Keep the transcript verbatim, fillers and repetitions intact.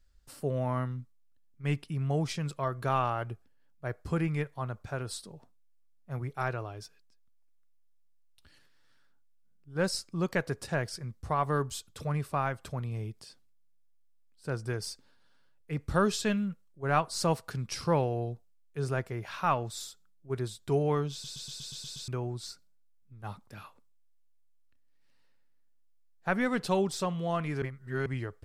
form, make emotions our God by putting it on a pedestal, and we idolize it. Let's look at the text in Proverbs twenty-five twenty-eight. It says this: a person without self-control is like a house with its doors and windows knocked out. Have you ever told someone, either maybe your